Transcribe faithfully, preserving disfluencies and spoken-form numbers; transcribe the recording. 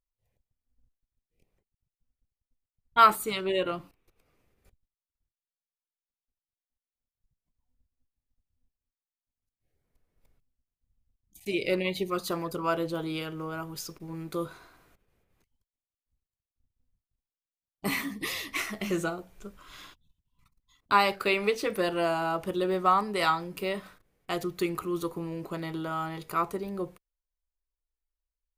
Ah, sì, è vero. Sì, e noi ci facciamo trovare già lì allora a questo punto. Esatto. Ah, ecco, e invece per, eh, per le bevande anche è tutto incluso comunque nel, nel catering? opp-